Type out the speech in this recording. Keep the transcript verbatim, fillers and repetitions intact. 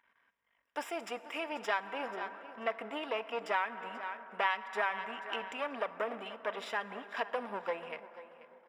ਤੁਸੀਂ ਜਿੱਥੇ ਵੀ ਜਾਂਦੇ ਹੋ ਨਕਦੀ ਲੈ ਕੇ ਜਾਣ ਦੀ, ਬੈਂਕ ਜਾਣ ਦੀ, ਏ ਟੀ ਐਮ ਲੱਭਣ ਦੀ ਪਰੇਸ਼ਾਨੀ ਖਤਮ ਹੋ ਗਈ ਹੈ।